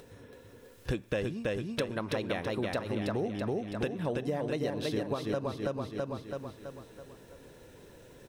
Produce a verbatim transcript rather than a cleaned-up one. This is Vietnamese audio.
Thực tế, thực tế trong năm hai nghìn không trăm hai mươi mốt, tỉnh Hậu Giang đã dành sự quan tâm, tâm, tâm, tâm, tâm, tâm, tâm.